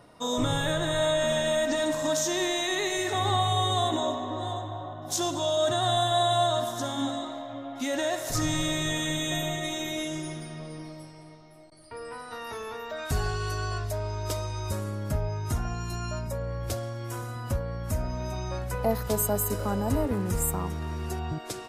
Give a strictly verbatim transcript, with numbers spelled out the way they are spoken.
اختصاصی کانال رینیسام